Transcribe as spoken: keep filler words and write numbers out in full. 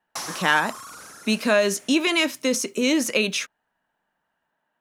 cat, because even if this is a tr-